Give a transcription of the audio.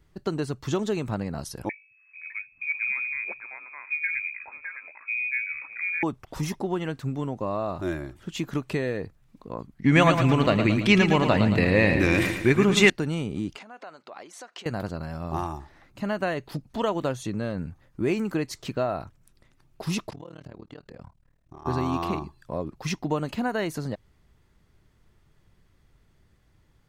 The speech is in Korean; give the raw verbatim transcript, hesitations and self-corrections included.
했던 데서 부정적인 반응이 나왔어요. 뭐 구십구 번이라는 등번호가 네. 솔직히 그렇게 어, 유명한, 유명한 등번호도 아니고 인기 있는 번호도 아닌데 네. 왜 그러지 했더니 이 캐나다는 또 아이스하키의 나라잖아요. 아. 캐나다의 국부라고도 할 수 있는 웨인 그레츠키가 구십구 번을 달고 뛰었대요. 그래서 아. 이 K, 어, 구십구 번은 캐나다에 있어서